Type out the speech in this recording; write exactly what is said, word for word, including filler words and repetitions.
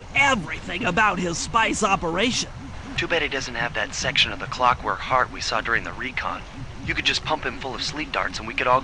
everything about his spice operation. Too bad he doesn't have that section of the Clockwork Heart we saw during the recon. You could just pump him full of sleep darts and we could all